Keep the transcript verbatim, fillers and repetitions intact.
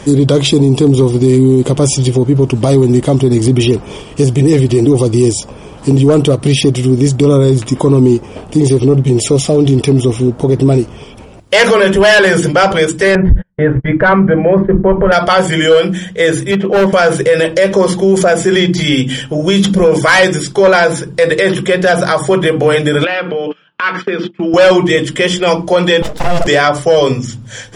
The reduction in terms of the capacity for people to buy when they come to an exhibition has been evident over the years. And you want to appreciate it with this dollarized economy, things have not been so sound in terms of pocket money. Econet Wireless Zimbabwe stand has become the most popular pavilion as it offers an eco-school facility which provides scholars and educators affordable and reliable access to world educational content through their phones.